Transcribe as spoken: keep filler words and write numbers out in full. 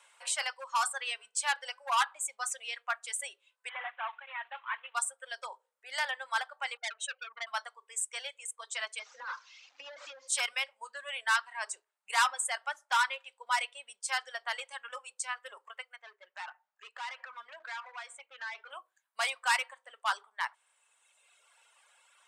పరీక్షలకు హాజరయ్యే విద్యార్థులకు ఆర్టీసీ బస్సును ఏర్పాటు చేసి పిల్లల సౌకర్యార్థం అన్ని వసతులతో పిల్లలను మలకపల్లి పరీక్ష కేంద్రం వద్దకు తీసుకెళ్లి తీసుకొచ్చేలా చేసిన టీఎస్సీఎస్ చైర్మన్ ముదునూరి నాగరాజు, గ్రామ సర్పంచ్ తానేటి కుమారికి విద్యార్థుల తల్లిదండ్రులు విద్యార్థులు కృతజ్ఞతలు తెలిపారు. ఈ కార్యక్రమంలో గ్రామ వైసీపీ నాయకులు మరియు కార్యకర్తలు పాల్గొన్నారు.